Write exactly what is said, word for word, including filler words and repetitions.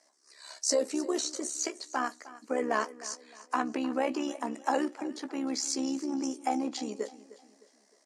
So if you wish to sit back, relax, and be ready and open to be receiving the energy that